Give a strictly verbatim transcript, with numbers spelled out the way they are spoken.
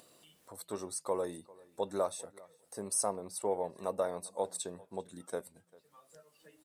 Powtórzył z kolei Podlasiak, tym samym słowom nadając odcień modlitewny.